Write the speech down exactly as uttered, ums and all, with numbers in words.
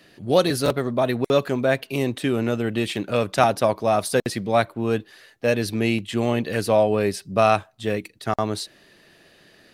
What is up, everybody? Welcome back into another edition of Tide Talk Live. Stacey Blackwood, that is me, joined as always by Jake Thomas.